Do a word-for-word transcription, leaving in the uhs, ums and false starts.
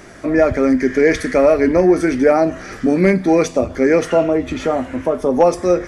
Miacărăn că trăiește, care are nouăzeci de ani, momentul ăsta, că eu stau aici și în fața voastră,